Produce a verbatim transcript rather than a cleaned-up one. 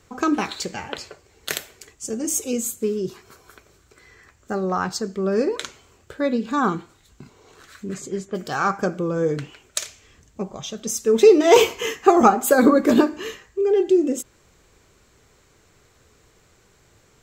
I'll come back to that. So this is the, the lighter blue. Pretty, huh? This is the darker blue. Oh gosh, I've just spilled in there. All right, so we're gonna, I'm gonna do this.